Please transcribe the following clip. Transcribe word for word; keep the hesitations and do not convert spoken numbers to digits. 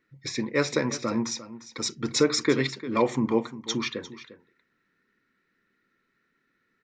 ist in erster Instanz das Bezirksgericht Laufenburg zuständig.